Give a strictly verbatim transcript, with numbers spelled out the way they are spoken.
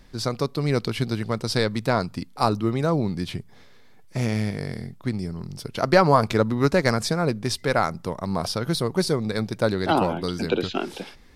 sessantottomilaottocentocinquantasei abitanti al duemilaundici, e quindi io non so. Cioè, abbiamo anche la Biblioteca Nazionale d'Esperanto a Massa, questo, questo è, un, è un dettaglio che ricordo, ah, ad esempio. Interessante.